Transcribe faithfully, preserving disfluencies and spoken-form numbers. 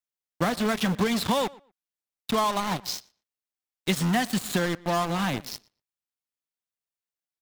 Resurrection brings hope to our lives. It's necessary for our lives.